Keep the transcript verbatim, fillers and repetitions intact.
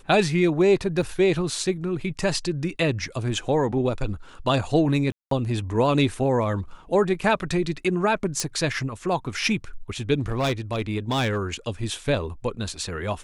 As he awaited the fatal signal, he tested the edge of his horrible weapon by honing it on his brawny forearm, or decapitated in rapid succession a flock of sheep which had been provided by the admirers of his fell but necessary offer.